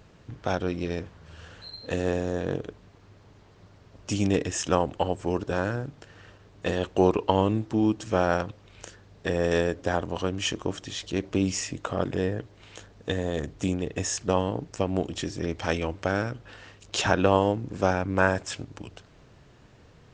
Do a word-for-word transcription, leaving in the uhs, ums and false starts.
برای دین اسلام آوردن قرآن بود و در واقع میشه گفتش که بیسیکال دین اسلام و معجزه پیامبر کلام و متن بود.